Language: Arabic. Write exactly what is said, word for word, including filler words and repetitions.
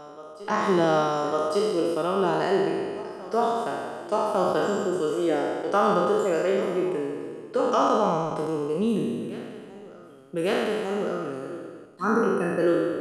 احلى بطيخ بالفراوله على قلبي، تحفه تحفه وخفيف وفظيع، وطعم البطيخ هيبقى رايق جدا. تحفه اه طبعا طبعا جميل بجد حلو قوي. عندك الكنتالوب